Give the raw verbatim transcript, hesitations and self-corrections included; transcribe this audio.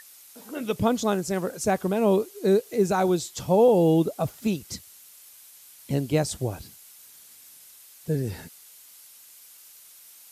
the punchline in San, Sacramento is I was told a feat. And guess what? The,